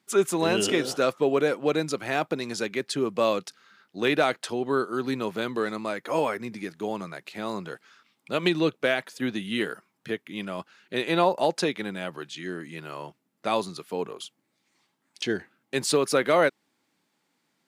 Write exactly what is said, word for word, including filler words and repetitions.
it's, it's the landscape Ugh. stuff. But what what ends up happening is I get to about late October, early November, and I'm like, oh, I need to get going on that calendar. Let me look back through the year. Pick, you know, and, and I'll I'll take in an average year, you know, thousands of photos. Sure. And so it's like, all right,